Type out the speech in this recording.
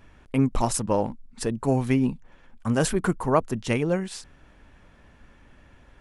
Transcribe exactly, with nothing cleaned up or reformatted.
"Impossible," said Gourville, "unless we could corrupt the jailers."